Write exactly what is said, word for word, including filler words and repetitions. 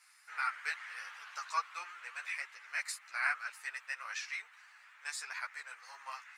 عن بدء التقدم لمنحة الماكس لعام ألفين واثنين وعشرين. الناس اللي حابين ان هم